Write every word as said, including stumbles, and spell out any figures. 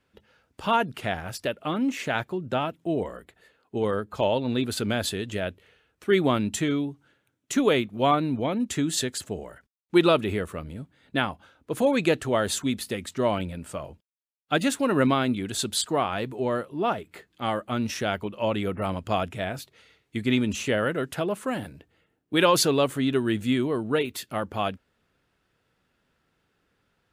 podcast at unshackled dot org, or call and leave us a message at three one two, two eight one, one two six four. We'd love to hear from you. Now, before we get to our sweepstakes drawing info, I just want to remind you to subscribe or like our Unshackled audio drama podcast. You can even share it or tell a friend. We'd also love for you to review or rate our podcast.